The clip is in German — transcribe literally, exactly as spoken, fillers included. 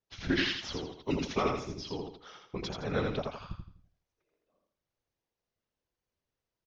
Fischzucht und Pflanzenzucht unter einem Dach.